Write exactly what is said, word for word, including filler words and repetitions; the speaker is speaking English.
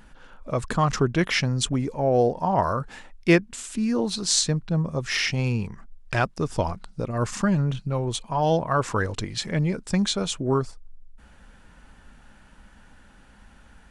of contradictions we all are, it feels a symptom of shame at the thought that our friend knows all our frailties and yet thinks us worth